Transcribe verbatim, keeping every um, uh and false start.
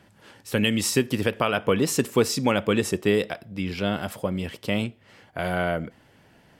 C'est un homicide qui était fait par la police. Cette fois-ci, bon, la police était des gens afro-américains. Euh,